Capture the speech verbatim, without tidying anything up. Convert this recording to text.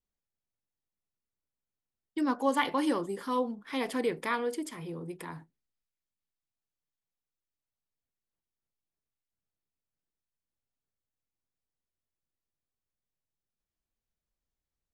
Nhưng mà cô dạy có hiểu gì không? Hay là cho điểm cao thôi chứ chả hiểu gì cả.